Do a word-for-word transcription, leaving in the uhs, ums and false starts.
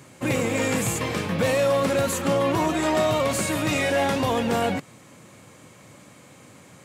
Beogradsko ludilo sviramo na